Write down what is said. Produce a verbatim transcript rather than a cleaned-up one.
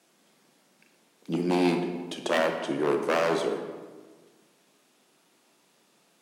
You need to talk to your advisor.